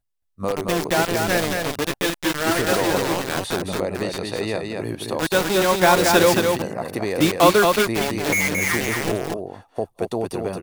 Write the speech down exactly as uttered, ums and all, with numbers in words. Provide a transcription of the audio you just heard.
Mörk. Det ska dessutom börjar det visa sig igen brustak. The other thirteen hoppet åter